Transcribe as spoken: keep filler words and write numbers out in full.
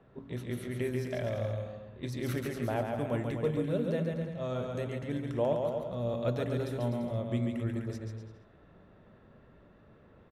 If if it is uh, is if it is mapped to multiple users, then uh, then it will block uh, other users from uh, being included in this.